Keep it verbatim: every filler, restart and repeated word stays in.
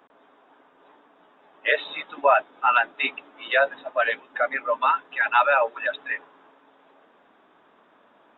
És situat a l'antic i ja desaparegut camí romà que anava a Ullastrell.